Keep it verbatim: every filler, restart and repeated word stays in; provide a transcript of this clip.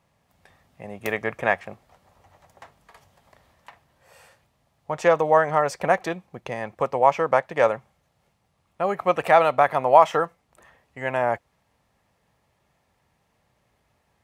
and you get a good connection. Once you have the wiring harness connected, we can put the washer back together. Now we can put the cabinet back on the washer. You're going to